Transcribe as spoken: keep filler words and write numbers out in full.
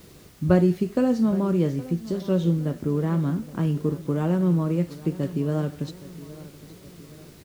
Verifica les memòries i fitxes resum de programa a incorporar a la memòria explicativa del pressupost.